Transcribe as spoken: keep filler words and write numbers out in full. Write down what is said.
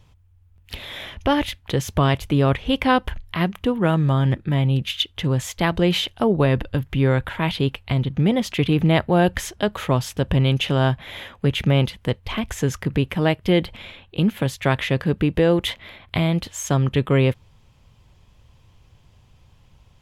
But despite the odd hiccup, Abdur Rahman managed to establish a web of bureaucratic and administrative networks across the peninsula, which meant that taxes could be collected, infrastructure could be built, and some degree of